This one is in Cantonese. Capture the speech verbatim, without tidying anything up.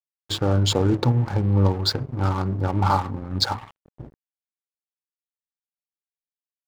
上水東慶路食晏飲下午茶